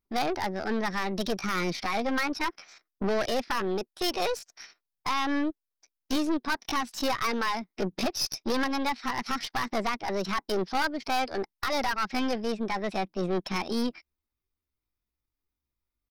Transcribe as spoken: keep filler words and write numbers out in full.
Welt, also unserer digitalen Stallgemeinschaft, wo Eva Mitglied ist, ähm, diesen Podcast hier einmal gepitcht, wie man in der Fachsprache sagt. Also ich habe ihn vorgestellt und alle darauf hingewiesen, dass es jetzt diesen K I